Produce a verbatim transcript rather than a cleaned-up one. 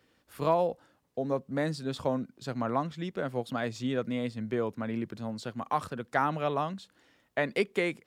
Vooral omdat mensen dus gewoon, zeg maar, langs liepen. En volgens mij zie je dat niet eens in beeld. Maar die liepen dan, zeg maar, achter de camera langs. En ik keek